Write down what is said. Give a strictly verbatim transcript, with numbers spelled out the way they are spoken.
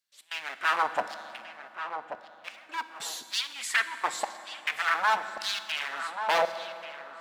ninety-seven percent of our